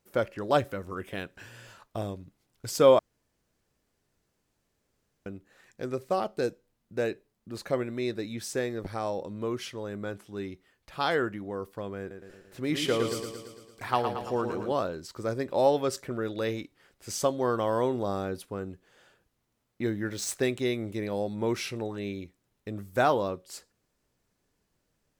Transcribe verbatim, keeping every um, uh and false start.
affect your life ever again. Um, so, and, and the thought that, that was coming to me that you saying of how emotionally and mentally tired you were from it, to me shows how important it was. Because I think all of us can relate to somewhere in our own lives when, you know, you're just thinking, getting all emotionally enveloped,